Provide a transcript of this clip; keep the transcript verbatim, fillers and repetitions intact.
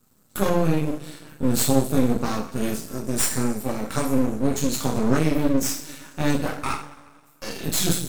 going, and this whole thing about this, this kind of uh, coven of witches called the Ravens, and uh, it's just